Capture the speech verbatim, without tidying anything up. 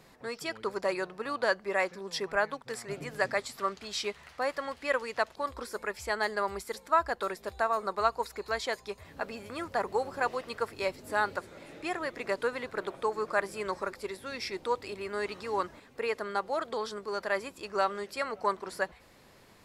Но и те, кто выдает блюда, отбирает лучшие продукты, следит за качеством пищи. Поэтому первый этап конкурса профессионального мастерства, который стартовал на Балаковской площадке, объединил торговых работников и официантов. Первые приготовили продуктовую корзину, характеризующую тот или иной регион. При этом набор должен был отразить и главную тему конкурса.